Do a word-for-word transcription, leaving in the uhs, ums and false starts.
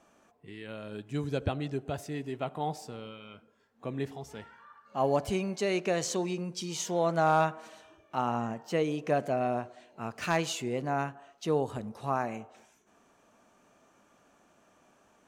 Et euh, Dieu vous a permis de passer des vacances euh, comme les Français. 啊，我听这个收音机说呢，啊，这一个的啊开学呢就很快。